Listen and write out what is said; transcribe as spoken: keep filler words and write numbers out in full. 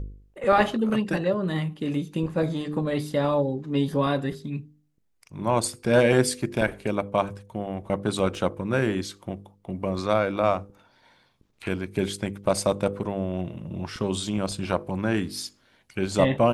Eu acho do Até, Brincalhão, né? Que ele tem que fazer comercial meio zoado, assim. nossa, até esse que tem aquela parte com, com episódio japonês, com, com o Banzai lá, que, ele, que eles têm que passar até por um, um showzinho assim japonês, que eles É. apanham.